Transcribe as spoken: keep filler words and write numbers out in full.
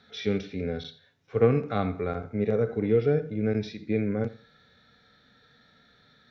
faccions fines, front ample, mirada curiosa i una incipient mà.